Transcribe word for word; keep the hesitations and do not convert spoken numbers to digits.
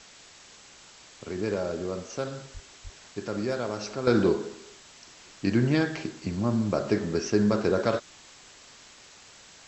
Ribera joan zen, eta bihar Abaskal heldu. Iruñak iman batek bezain bat erakart.